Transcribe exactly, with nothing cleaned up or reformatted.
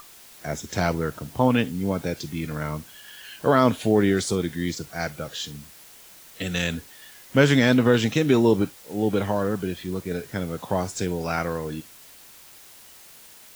as a tabular component, and you want that to be in around around forty or so degrees of abduction. And then measuring end inversion can be a little bit a little bit harder, but if you look at it kind of a cross table lateral, you